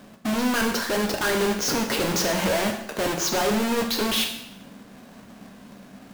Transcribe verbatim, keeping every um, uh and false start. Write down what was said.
Niemand rennt einem Zug hinterher, wenn zwei Minuten